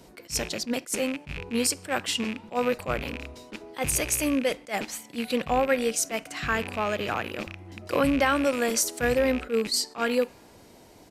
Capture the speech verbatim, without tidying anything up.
such as mixing, music production, or recording. At sixteen bit depth, you can already expect high-quality audio. Going down the list further improves audio